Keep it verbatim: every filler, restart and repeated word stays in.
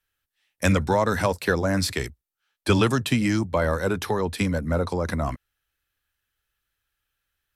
and the broader healthcare landscape, delivered to you by our editorial team at Medical Economics.